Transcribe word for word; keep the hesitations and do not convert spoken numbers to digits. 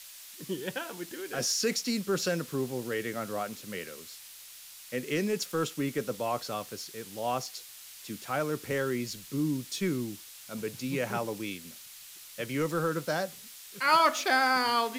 Yeah, we're doing it. A sixteen percent approval rating on Rotten Tomatoes. And in its first week at the box office, it lost to Tyler Perry's Boo two, A Medea Halloween. Have you ever heard of that? Our child